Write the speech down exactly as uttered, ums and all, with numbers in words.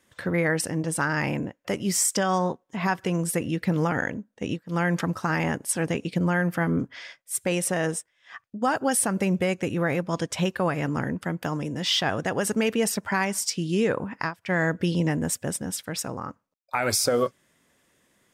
careers in design, that you still have things that you can learn, that you can learn from clients or that you can learn from spaces. What was something big that you were able to take away and learn from filming this show that was maybe a surprise to you after being in this business for so long? I was so